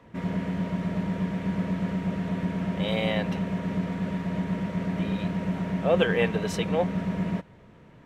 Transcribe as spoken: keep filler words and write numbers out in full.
And the other end of the signal